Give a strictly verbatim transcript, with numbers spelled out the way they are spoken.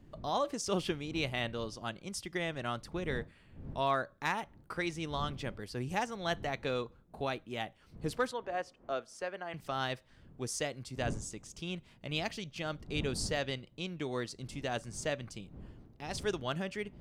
All of his social media handles on Instagram and on Twitter are at Crazy Long Jumper, so he hasn't let that go quite yet. His personal best of seven ninety-five was set in two thousand sixteen, and he actually jumped eight oh seven indoors in two thousand seventeen. As for the one hundred,